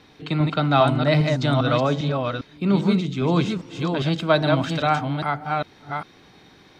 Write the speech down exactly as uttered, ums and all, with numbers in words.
aqui no canal Nerds de Android, e no vídeo de hoje a gente vai demonstrar a